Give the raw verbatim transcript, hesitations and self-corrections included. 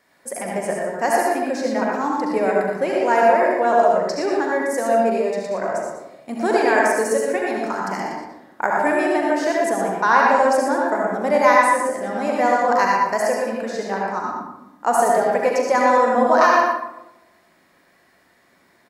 And visit Professor Pincushion dot com to view our complete library of well over two hundred sewing video tutorials, including our exclusive premium content. Our premium membership is only five dollars a month for unlimited access and only available at Professor Pincushion dot com. Also, don't forget to download our mobile app